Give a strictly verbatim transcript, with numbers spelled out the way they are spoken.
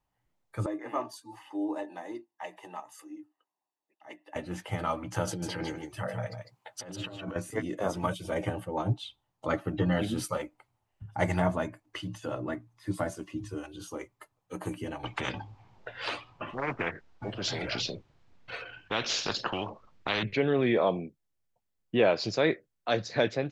Because like if I'm too full at night, I cannot sleep. I, I just can't. I'll be tossing and turning the entire night. So I just try my best to eat as much as I can for lunch. Like for dinner, it's just like I can have like pizza, like two slices of pizza and just like a cookie, and I'm good. Okay, interesting, interesting. That's that's cool. I generally um, yeah, since I I, I tend